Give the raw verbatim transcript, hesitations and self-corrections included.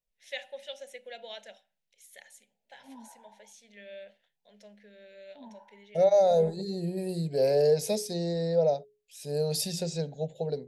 faire confiance à ses collaborateurs. Et ça, c'est pas forcément facile euh, en tant que, en tant que P D G. Ah oui, oui, oui, ben ça c'est voilà. C'est aussi ça c'est le gros problème.